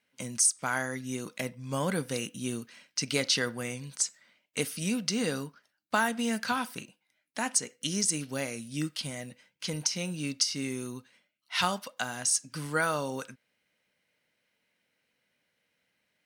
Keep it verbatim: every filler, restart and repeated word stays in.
inspire you, and motivate you to get your wings? If you do, buy me a coffee. That's an easy way you can continue to help us grow